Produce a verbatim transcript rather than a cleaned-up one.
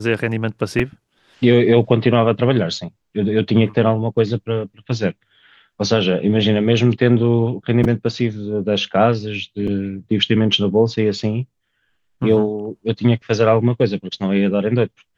fazer rendimento passivo? Eu, eu continuava a trabalhar, sim. Eu, eu tinha que ter alguma coisa para, para fazer. Ou seja, imagina, mesmo tendo rendimento passivo de- das casas, de, de investimentos na bolsa e assim, Uhum. eu, eu tinha que fazer alguma coisa, porque senão eu ia dar em doido.